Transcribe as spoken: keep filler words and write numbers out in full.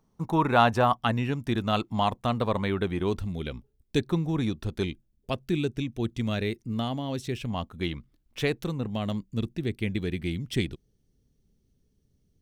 തിരുവിതാംകൂർ രാജാ അനിഴം തിരുനാൾ മാർത്താണ്ഡവർമ്മയുടെ വിരോധം മൂലം തെക്കുംകൂർ യുദ്ധത്തിൽ പത്തില്ലത്തിൽ പോറ്റിമാരെ നാമാവശേഷമാക്കുകയും ക്ഷേത്രനിർമ്മാണം നിർത്തിവെക്കേണ്ടിവരുകയും ചെയ്തു.